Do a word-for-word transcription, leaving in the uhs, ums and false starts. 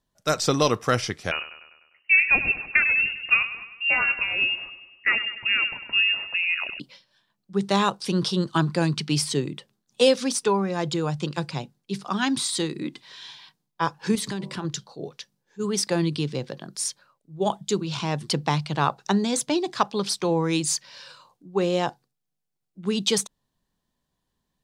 That's a lot of pressure, Cat. Without thinking I'm going to be sued. Every story I do, I think, okay, if I'm sued, uh, who's going to come to court? Who is going to give evidence? What do we have to back it up? And there's been a couple of stories where we just